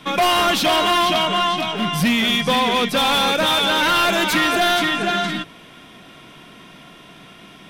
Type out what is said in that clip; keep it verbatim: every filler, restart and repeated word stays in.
با شما زیباتر از هر چیز